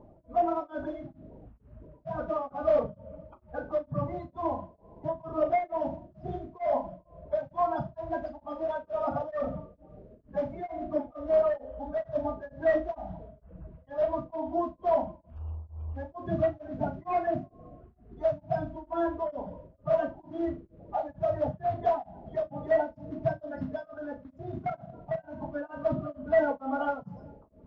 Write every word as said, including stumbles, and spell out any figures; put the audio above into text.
Diba mga kapatid? Ito ang kalor. El compromiso que por lo menos cinco personas tengan que acompañar al trabajador. Decía mi compañero Humberto Montevideo que vemos con gusto que muchas organizaciones ya están sumando para acudir al Estadio Azteca y apoyar al sindicato mexicano de electricistas para recuperar nuestro empleo, camaradas.